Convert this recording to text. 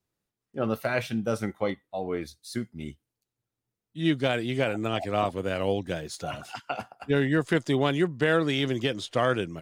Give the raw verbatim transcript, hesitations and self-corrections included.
you know, the fashion doesn't quite always suit me. You got it. You got to knock it off with that old guy stuff. You're you're fifty-one. You're barely even getting started, my